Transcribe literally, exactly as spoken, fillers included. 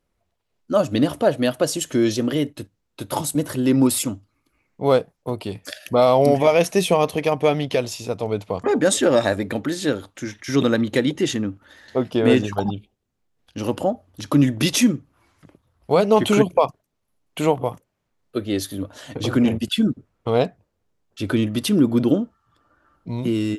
Non, je m'énerve pas, je m'énerve pas, c'est juste que j'aimerais te, te transmettre l'émotion. Ouais, ok. Bah, on va rester sur un truc un peu amical si ça t'embête pas. Ouais, bien sûr, avec grand plaisir. Tou- Toujours dans l'amicalité chez nous. Ok, Mais vas-y, du coup, magnifique. je reprends. J'ai connu le bitume. Ouais, non, J'ai toujours connu... pas. Toujours pas. Ok, excuse-moi. J'ai Ok. connu le bitume. Ouais. J'ai connu le bitume, le goudron. Hmm.